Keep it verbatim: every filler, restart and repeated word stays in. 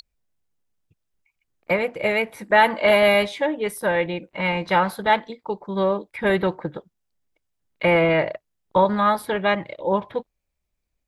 Evet, evet. Ben eee, şöyle söyleyeyim eee, Cansu, ben ilkokulu köyde okudum. Eee, ondan sonra ben ortaokul